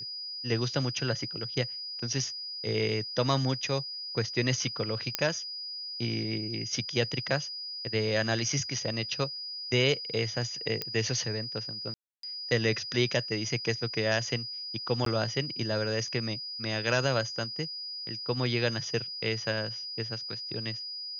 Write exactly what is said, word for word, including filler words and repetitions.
le gusta mucho la psicología. Entonces, eh, toma mucho cuestiones psicológicas y psiquiátricas de análisis que se han hecho de esas eh, de esos eventos. Entonces te lo explica, te dice qué es lo que hacen y cómo lo hacen, y la verdad es que me, me agrada bastante el cómo llegan a hacer esas, esas cuestiones